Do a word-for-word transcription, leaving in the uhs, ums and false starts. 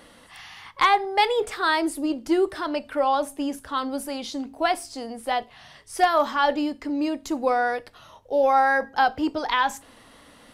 And many times we do come across these conversation questions that, so how do you commute to work? Or uh, people ask,